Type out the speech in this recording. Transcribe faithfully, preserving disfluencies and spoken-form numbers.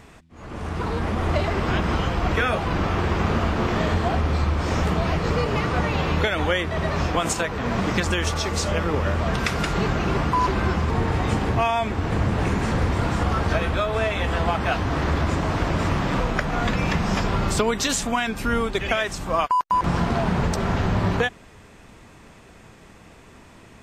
Go. I'm gonna wait one second because there's chicks everywhere. Um. Right, go away and then walk up. So we just went through the kites. Uh,